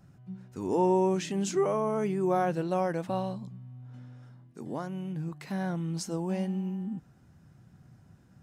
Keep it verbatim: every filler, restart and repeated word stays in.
The oceans roar, you are the Lord of all, the one who calms the wind.